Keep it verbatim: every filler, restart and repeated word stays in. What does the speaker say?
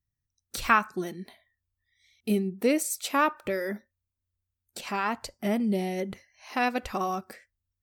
Kathleen. In this chapter, Kat and Ned have a talk